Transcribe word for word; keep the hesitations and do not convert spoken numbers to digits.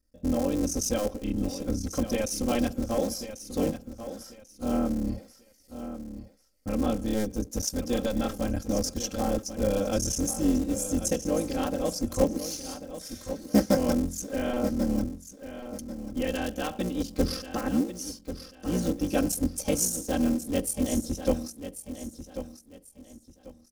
neun ist es ja auch ähnlich. Also die kommt ja erst zu Weihnachten raus. So. Ähm, warte mal, wir, das wird ja dann nach Weihnachten ausgestrahlt. Äh, also es ist die, ist die Z neun gerade rausgekommen. Und ähm, ja, da, da bin ich gespannt, wie so die ganzen Tests dann letztendlich doch, letztendlich doch, letztendlich doch